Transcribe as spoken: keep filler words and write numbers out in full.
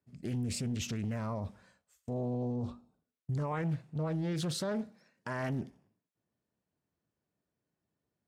in this industry now for nine, nine years or so. And